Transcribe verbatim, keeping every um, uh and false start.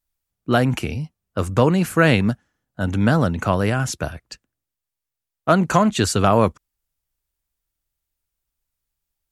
lanky, of bony frame and melancholy aspect. Unconscious of our